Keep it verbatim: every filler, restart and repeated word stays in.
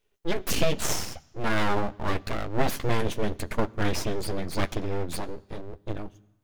you teach now like uh, risk management to corporations and executives and, and you know